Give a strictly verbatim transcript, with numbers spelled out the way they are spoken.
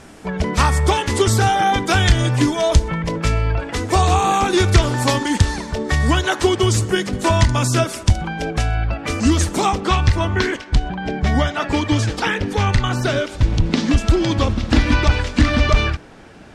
I've come to say thank you oh, for all you've done for me. When I couldn't speak for myself, you spoke up for me. When I couldn't stand for myself, you stood up. Give me back, give me back.